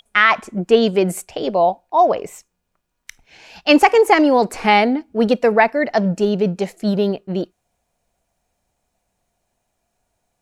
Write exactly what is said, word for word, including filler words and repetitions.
at David's table always. In Second Samuel ten, we get the record of David defeating the